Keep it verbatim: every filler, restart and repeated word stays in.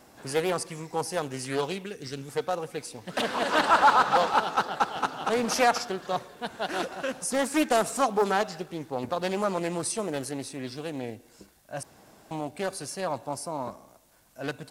Vous avez en ce qui vous concerne des yeux horribles et je ne vous fais pas de réflexion. Bon. Il me cherche tout le temps. Ce fut un fort beau match de ping-pong. Pardonnez-moi mon émotion, mesdames et messieurs les jurés, mais mon cœur se serre en pensant à la petite